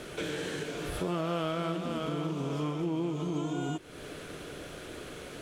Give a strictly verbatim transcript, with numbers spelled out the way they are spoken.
فانظروا